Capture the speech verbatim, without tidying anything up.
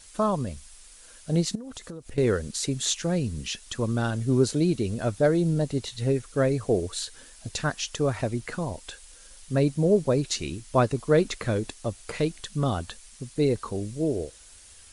farming, and his nautical appearance seemed strange to a man who was leading a very meditative grey horse attached to a heavy cart, made more weighty by the great coat of caked mud the vehicle wore.